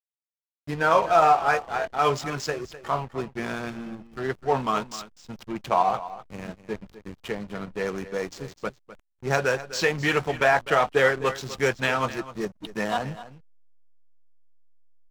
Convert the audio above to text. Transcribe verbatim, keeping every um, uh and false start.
You know, uh, I, I, I was going to say it's probably been three or four months since we talked, and things do change on a daily basis. But you had that same beautiful backdrop there. It looks as good now as it did then.